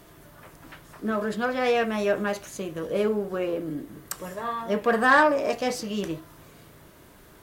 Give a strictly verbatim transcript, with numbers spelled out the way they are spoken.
Não, o Rocinol já é maior, mais crescido. É o, é, o pardal é que é a seguir.